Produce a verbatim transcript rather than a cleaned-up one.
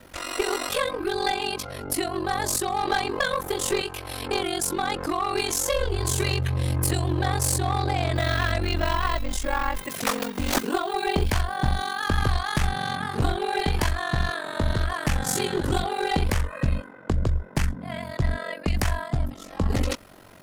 You can relate to my soul, my mouth and shriek. It is my core resilience stream to my soul, and I revive and strive to feel the glory. Ah, glory. Ah, sing glory.